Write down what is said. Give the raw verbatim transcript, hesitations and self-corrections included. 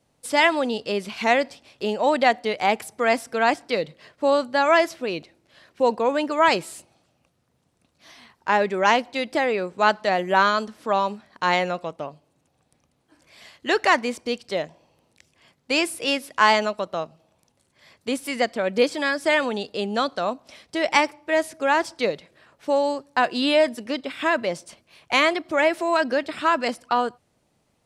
Ceremony is held in order to express gratitude for the rice field, for growing rice. I would like to tell you what I learned from Aenokoto. Look at this picture. This is Aenokoto. This is a traditional ceremony in Noto to express gratitude for a year's good harvest and pray for a good harvest of